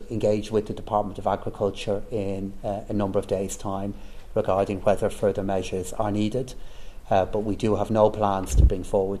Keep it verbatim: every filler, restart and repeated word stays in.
engage with the Department of Agriculture in uh, a number of days' time regarding whether further measures are needed. Uh, but we do have no plans to bring forward